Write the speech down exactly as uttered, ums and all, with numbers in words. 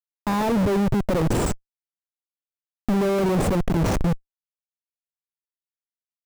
al veintitrés. Gloria a Cristo.